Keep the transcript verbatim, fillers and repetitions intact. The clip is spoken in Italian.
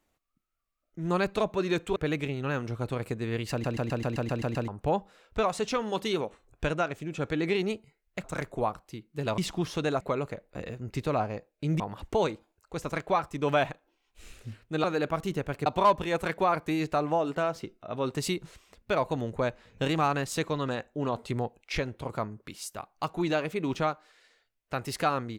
non è troppo di lettura. Pellegrini non è un giocatore che deve risalire al campo, però se c'è un motivo per dare fiducia a Pellegrini è tre quarti della discusso della quello che è un titolare in ma poi questa tre quarti dov'è nella delle partite, perché la propria tre quarti talvolta sì, a volte sì, però comunque rimane secondo me un ottimo centrocampista a cui dare fiducia. Tanti scambi,